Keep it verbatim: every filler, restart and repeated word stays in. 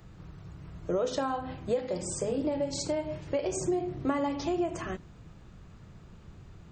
روشا یه قصه‌ای نوشته به اسم ملکه تن.